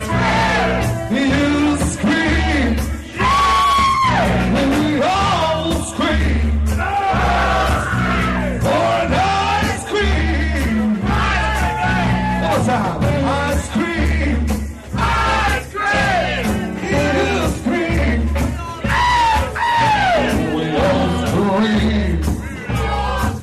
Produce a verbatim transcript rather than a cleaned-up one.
You scream, and we all scream for an ice cream. One more time. Ice cream, ice cream. You scream, we all scream.